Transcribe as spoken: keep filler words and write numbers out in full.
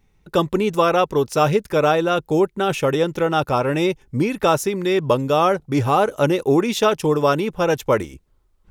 Company દ્વારા પ્રોત્સાહિત કરાયેલા કોર્ટના ષડયંત્રના કારણે મીર કાસિમને બંગાળ, બિહાર અને ઓડિશા છોડવાની ફરજ પડી.